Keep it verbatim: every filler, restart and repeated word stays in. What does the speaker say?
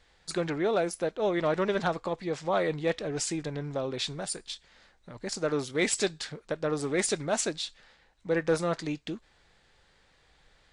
is going to realize that, oh, you know, I don't even have a copy of Y, and yet I received an invalidation message. Okay, so that was wasted. That that was a wasted message, but it does not lead to